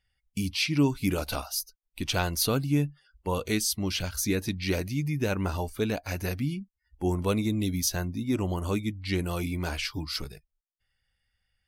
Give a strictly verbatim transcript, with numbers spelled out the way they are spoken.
ایچیرو هیراتا است که چند سالیه با اسم و شخصیت جدیدی در محافل ادبی به عنوان یک نویسنده رمان‌های جنایی مشهور شده.